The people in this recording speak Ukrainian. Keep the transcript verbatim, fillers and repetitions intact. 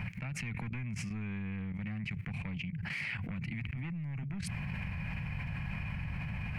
Та, це як один з варіантів походження. От, і відповідно робуст